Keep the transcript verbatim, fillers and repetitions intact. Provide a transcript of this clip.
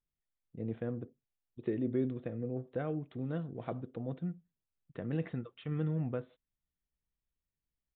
يعني فاهم، بت- بتقلي بيض وتعمله بتاع وتونة وحبة طماطم، تعمل لك سندوتشين منهم بس.